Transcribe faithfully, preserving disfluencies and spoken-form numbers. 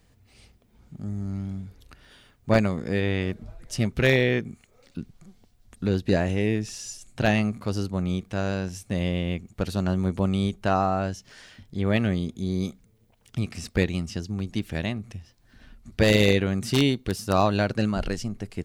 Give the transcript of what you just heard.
Mm, bueno, eh, siempre los viajes traen cosas bonitas, de personas muy bonitas y bueno, y, y, y experiencias muy diferentes. Pero en sí, pues te voy a hablar del más reciente que